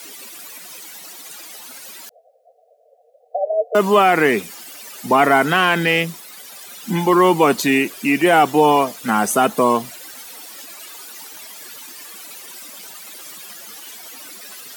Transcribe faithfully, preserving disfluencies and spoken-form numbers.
February gbara naanị mkpụrụ ụbọchị iri abụọ na asatọ.